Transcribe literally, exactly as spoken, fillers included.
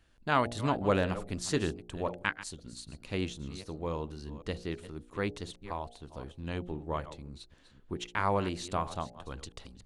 Now it is not well enough considered to what accidents and occasions the world is indebted for the greatest part of those noble writings which hourly start up to entertain.